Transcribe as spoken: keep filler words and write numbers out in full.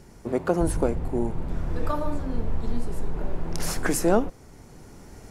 웨카 선수가 있고. 웨카 선수는 이길 수 있을까요? 글쎄요?